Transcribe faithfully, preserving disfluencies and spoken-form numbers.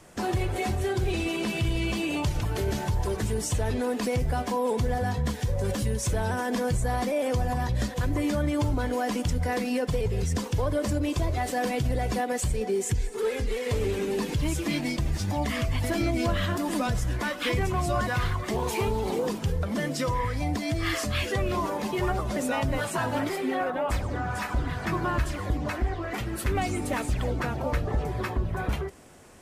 I'm the only woman worthy to carry your babies. Hold on to me tight as I ride you like a Mercedes. I don't know what happened. I don't know what happened. I'm enjoying this. I don't know. You know the man that's having me at all. Come on. Come on.